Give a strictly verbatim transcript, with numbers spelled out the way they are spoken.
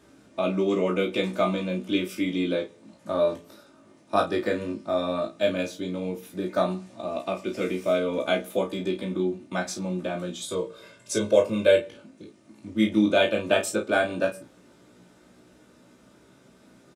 a lower order can come in and play freely, like uh, Hardik and uh, M S, we know if they come uh, after thirty-five or at forty, they can do maximum damage. So it's important that we do that, and that's the plan. That's